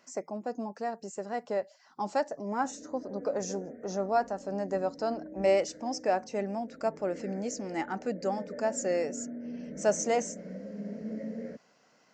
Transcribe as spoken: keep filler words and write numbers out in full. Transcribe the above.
C'est complètement clair. Puis c'est vrai que, en fait, moi, je trouve, donc je, je vois ta fenêtre d'Everton, mais je pense qu'actuellement, en tout cas pour le féminisme, on est un peu dedans. En tout cas, c'est, c'est- ça se laisse